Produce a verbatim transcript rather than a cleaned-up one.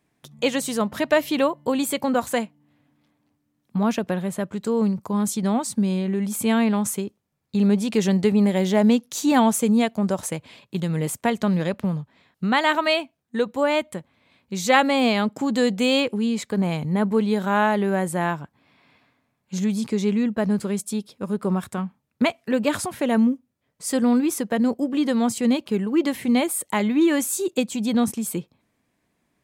et je suis en prépa philo au lycée Condorcet. Moi, j'appellerais ça plutôt une coïncidence, mais le lycéen est lancé. Il me dit que je ne devinerai jamais qui a enseigné à Condorcet et ne me laisse pas le temps de lui répondre. Mallarmé, le poète. Jamais un coup de dé, oui, je connais, n'abolira le hasard. Je lui dis que j'ai lu le panneau touristique, rue Caumartin. Mais le garçon fait la moue. Selon lui, ce panneau oublie de mentionner que Louis de Funès a lui aussi étudié dans ce lycée.